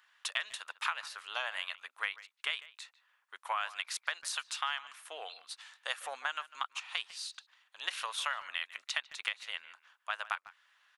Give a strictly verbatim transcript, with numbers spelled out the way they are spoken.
To enter the Palace of Learning at the Great Gate requires an expense of time and forms, therefore men of much haste, and little ceremony are content to get in by the back.